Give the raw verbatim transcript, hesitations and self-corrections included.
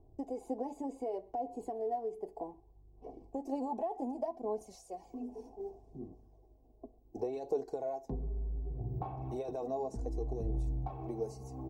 что ты согласился пойти со мной на выставку. На твоего брата не допросишься. Да я только рад. Я давно вас хотел куда-нибудь пригласить.